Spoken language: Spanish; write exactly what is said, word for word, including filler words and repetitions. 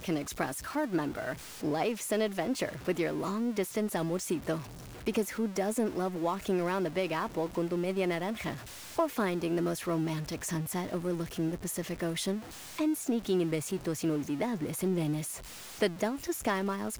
American Express card member, life's an adventure with your long-distance amorcito. Because who doesn't love walking around the Big Apple con tu media naranja? Or finding the most romantic sunset overlooking the Pacific Ocean? And sneaking in besitos inolvidables in Venice. The Delta SkyMiles